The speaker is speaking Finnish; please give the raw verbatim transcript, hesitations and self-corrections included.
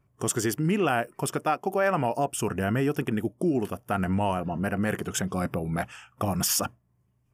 Koska siis millään, koska tämä koko elämä on absurdia ja me ei jotenkin niinku kuuluta tänne maailmaan meidän merkityksen kaipuumme kanssa.